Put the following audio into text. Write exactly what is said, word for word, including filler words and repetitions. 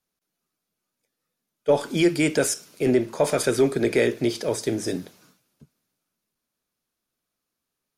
Doch ihr geht das in dem Koffer versunkene Geld nicht aus dem Sinn.